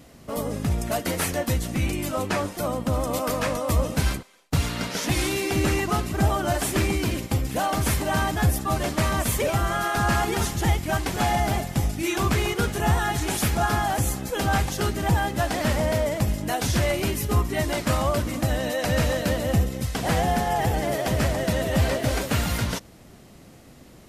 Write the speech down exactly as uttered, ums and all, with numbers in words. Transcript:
Kad je sve već bilo gotovo, život prolazi kao stranac pored nas. Ja još čekam te i u vinu tražim spas. Plaču Dragane naše izgubljene godine.